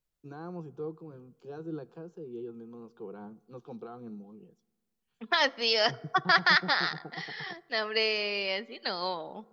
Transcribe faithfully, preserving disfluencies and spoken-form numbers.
Nábamos y todo con el gas de la casa y ellos mismos nos cobraban, nos compraban el mall y así. Así, ¿va? No, hombre, así no.